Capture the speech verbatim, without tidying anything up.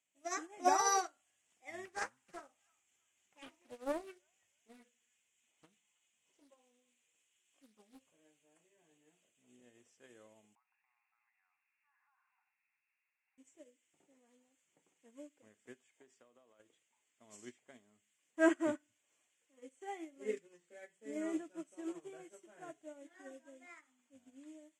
Vapor. É o vapor. É bom. Que bom. Que bom. E é isso aí, ó. Isso aí. Um efeito especial da Light. É uma luz canhão. É isso aí, mano. E ainda por cima tem esse papel aqui.